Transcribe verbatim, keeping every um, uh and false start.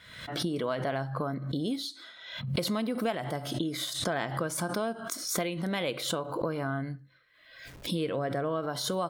híroldalakon is, és mondjuk veletek is találkozhatott, szerintem elég sok olyan híroldal olvasó,